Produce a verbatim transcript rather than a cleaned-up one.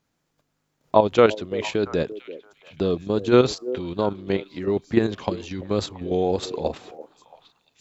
our job is to make sure that the mergers do not make European consumers worse off.